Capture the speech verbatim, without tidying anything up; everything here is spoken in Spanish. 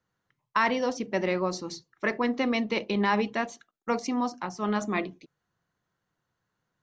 Áridos y pedregosos, frecuentemente en hábitats próximos a zonas marítimas.